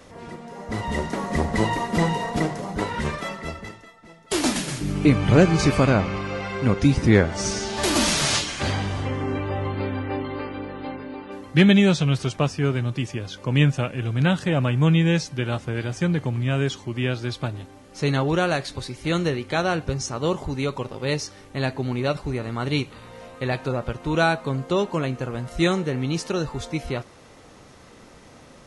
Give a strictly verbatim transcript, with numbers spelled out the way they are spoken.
En Radio Sefarad, noticias. Bienvenidos a nuestro espacio de noticias. Comienza el homenaje a Maimónides de la Federación de Comunidades Judías de España. Se inaugura la exposición dedicada al pensador judío cordobés en la Comunidad Judía de Madrid. El acto de apertura contó con la intervención del ministro de Justicia,